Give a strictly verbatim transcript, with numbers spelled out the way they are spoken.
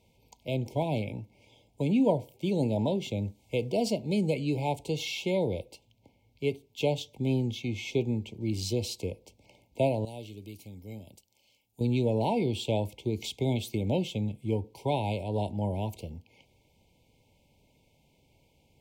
And crying. When you are feeling emotion, it doesn't mean that you have to share it. It just means you shouldn't resist it. That allows you to be congruent. When you allow yourself to experience the emotion, you'll cry a lot more often.